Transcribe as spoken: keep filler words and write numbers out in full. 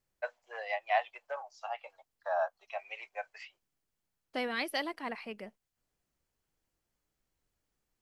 بجد يعني عاش جدا، وانصحك انك تكملي بجد فيه. طيب انا عايز اسالك على حاجه.